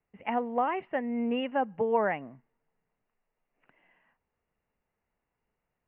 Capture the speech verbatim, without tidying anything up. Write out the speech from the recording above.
Our lives are never boring.